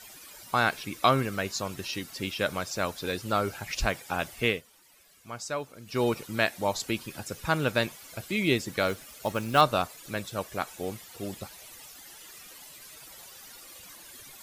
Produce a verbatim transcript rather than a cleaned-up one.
I actually own a Maison Deschutes t-shirt myself, so there's no hashtag ad here. Myself and George met while speaking at a panel event a few years ago of another mental health platform called the